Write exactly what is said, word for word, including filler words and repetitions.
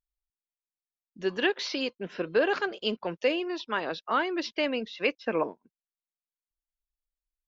De drugs sieten ferburgen yn konteners mei as einbestimming Switserlân.